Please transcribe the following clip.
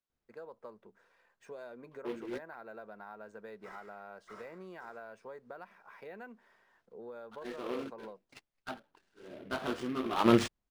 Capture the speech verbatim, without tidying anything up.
كده بطلته. شويه مية جرام شوفان على لبن على زبادي على سوداني على شويه بلح احيانا، عايز وبضرب في اقول لك الخلاط. دخل جيم ما عملش